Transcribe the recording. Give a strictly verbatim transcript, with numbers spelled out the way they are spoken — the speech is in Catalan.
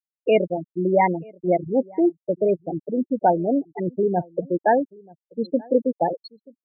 Herbes, lianes i arbustos que creixen principalment en climes tropicals i subtropicals.